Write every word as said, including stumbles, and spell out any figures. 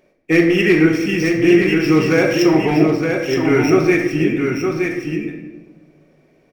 Émile est le fils d'Émile Joseph Chambon et de Joséphine de Joséphine